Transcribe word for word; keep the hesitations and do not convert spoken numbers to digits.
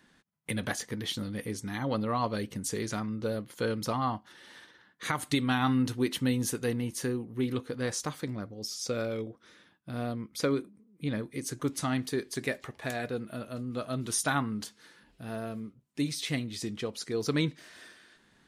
in a better condition than it is now, and there are vacancies, and uh, firms are have demand, which means that they need to relook at their staffing levels. So, um, so you know, it's a good time to to get prepared and, and understand um, these changes in job skills. I mean,